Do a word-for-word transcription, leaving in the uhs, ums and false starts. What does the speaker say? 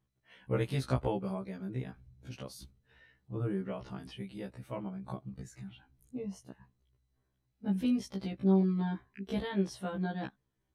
Och det kan ju skapa obehag även det, förstås. Och då är det ju bra att ha en trygghet i form av en kompis kanske. Just det. Men finns det typ någon uh, gräns för när det